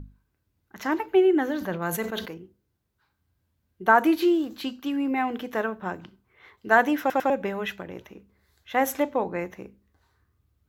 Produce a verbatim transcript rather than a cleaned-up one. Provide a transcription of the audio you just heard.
अचानक मेरी नज़र दरवाजे पर गई। दादी जी चीखती हुई मैं उनकी तरफ भागी। दादी फर फर बेहोश पड़े थे, शायद स्लिप हो गए थे।